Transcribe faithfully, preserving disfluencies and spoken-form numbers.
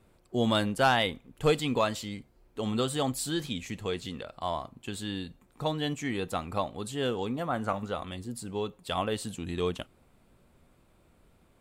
我们在推进关系，我们都是用肢体去推进的啊，就是空间距离的掌控。我记得我应该蛮常讲，每次直播讲到类似主题都会讲。